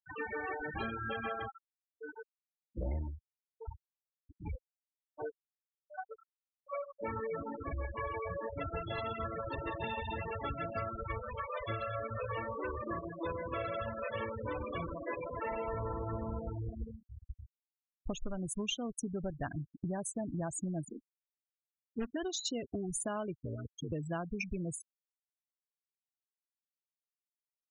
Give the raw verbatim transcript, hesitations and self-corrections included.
Poštovani slušalci, dobar dan. Ja sam Jasmina Zuk. Večeras će u sali Kovačeve zadužbine